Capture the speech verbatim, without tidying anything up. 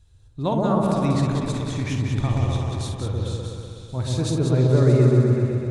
Long after these constitutional powers were dispersed, my sister lay very ill.